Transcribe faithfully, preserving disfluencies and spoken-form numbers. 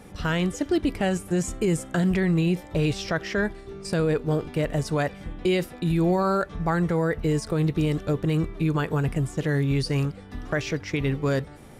pine simply because this is underneath a structure, so it won't get as wet. If your barn door is going to be an opening, you might want to consider using pressure treated wood.